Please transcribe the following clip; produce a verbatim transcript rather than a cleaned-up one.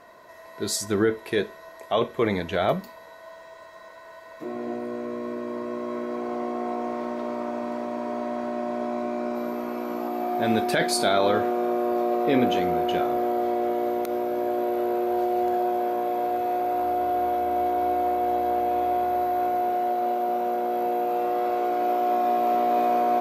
This is the Ripkit outputting a job. And the Textiler imaging the job.